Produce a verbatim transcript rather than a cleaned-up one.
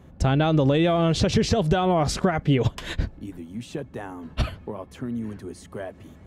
Time down to lay down, shut yourself down, or I'll scrap you. Either you shut down, or I'll turn you into a scrap heap.